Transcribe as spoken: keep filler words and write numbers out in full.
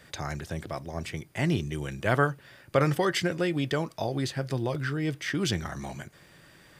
time to think about launching any new endeavor, but unfortunately we don't always have the luxury of choosing our moment.